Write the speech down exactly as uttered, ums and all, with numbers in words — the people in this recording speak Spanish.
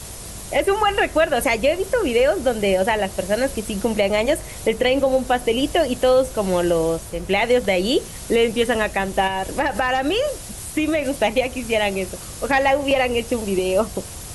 Es un buen recuerdo, o sea, yo he visto videos donde, o sea, las personas que sí cumplen años les traen como un pastelito y todos como los empleados de allí le empiezan a cantar. Para mí sí me gustaría que hicieran eso. Ojalá hubieran hecho un video.